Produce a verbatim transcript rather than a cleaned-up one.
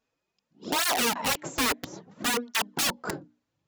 Here are excerpts from the book.